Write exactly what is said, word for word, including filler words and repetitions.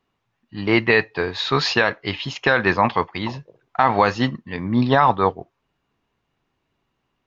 Les dettes sociales et fiscales des entreprises avoisinent le milliard d'euros.